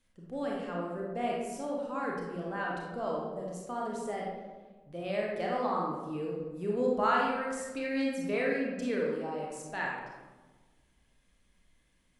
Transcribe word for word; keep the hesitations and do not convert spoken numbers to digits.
The boy, however, begged so hard to be allowed to go that his father said, "There, get along with you. You will buy your experience very dearly, I expect."